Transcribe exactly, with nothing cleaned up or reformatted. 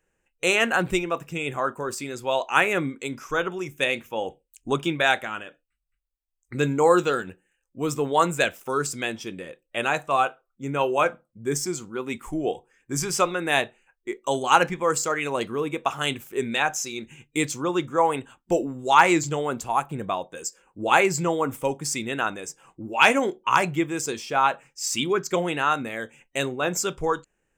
And I'm thinking about the Canadian hardcore scene as well. I am incredibly thankful, looking back on it, the Northern was the ones that first mentioned it. And I thought, you know what? This is really cool. This is something that a lot of people are starting to like really get behind in that scene. It's really growing, but why is no one talking about this? Why is no one focusing in on this? Why don't I give this a shot, see what's going on there, and lend support